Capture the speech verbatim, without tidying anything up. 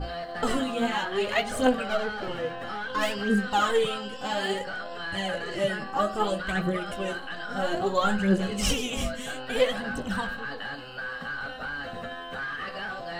Oh yeah, wait, I just have another point. I was buying uh, a, an alcoholic beverage with uh, Alondra's I D, and um,